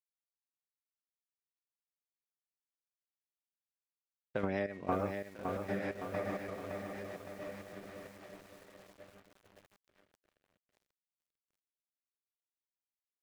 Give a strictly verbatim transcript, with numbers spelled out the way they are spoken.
تمام آه.